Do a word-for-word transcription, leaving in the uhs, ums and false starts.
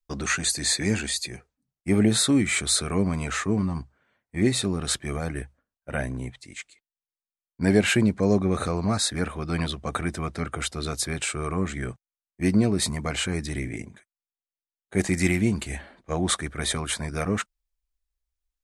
душистой свежестью, и в лесу еще сыром и нешумном весело распевали ранние птички. На вершине пологого холма, сверху донизу покрытого только что зацветшую рожью, виднелась небольшая деревенька. К этой деревеньке по узкой проселочной дорожке